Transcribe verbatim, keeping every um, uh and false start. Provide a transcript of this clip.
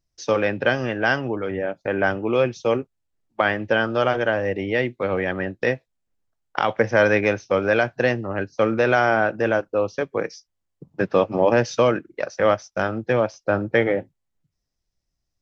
sol entra en el ángulo ya, o sea, el ángulo del sol va entrando a la gradería y pues obviamente, a pesar de que el sol de las tres no es el sol de la, de las doce, pues de todos modos es sol y hace bastante, bastante que,